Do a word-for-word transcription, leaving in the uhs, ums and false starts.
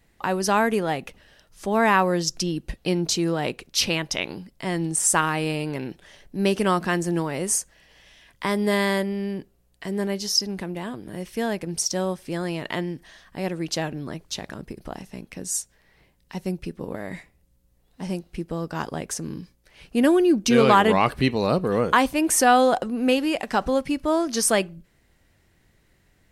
I was already like four hours deep into like chanting and sighing and making all kinds of noise. And then and then I just didn't come down. I feel like I'm still feeling it. And I got to reach out and like check on people, I think, because I think people were, I think people got like some, you know, when you do They're a like lot of rock people up or what? I think so. Maybe a couple of people just like